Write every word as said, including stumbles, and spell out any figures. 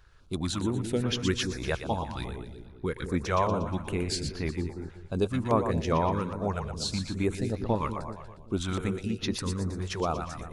It was a room furnished richly yet oddly, where every jar and bookcase and table, and every rug and jar and ornament seemed to be a thing apart, preserving each its own individuality.